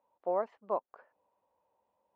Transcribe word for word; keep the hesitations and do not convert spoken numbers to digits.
Fourth Book.